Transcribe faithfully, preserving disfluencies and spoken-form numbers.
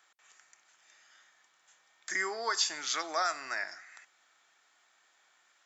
ты очень желанная